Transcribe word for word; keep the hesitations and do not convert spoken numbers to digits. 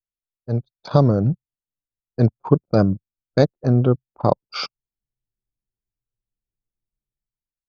and Tammen and put them back in the pouch.